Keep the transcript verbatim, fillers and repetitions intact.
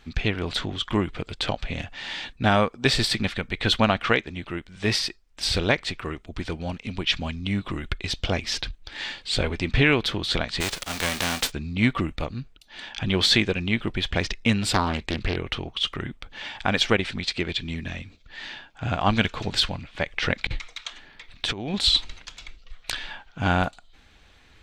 Imperial Tools group at the top here. Now this is significant because when I create the new group, this selected group will be the one in which my new group is placed. So with the Imperial Tools selected, I'm going down to the New Group button, and you'll see that a new group is placed inside the Imperial Tools group, and it's ready for me to give it a new name. Uh, I'm going to call this one Vectric Tools. Uh,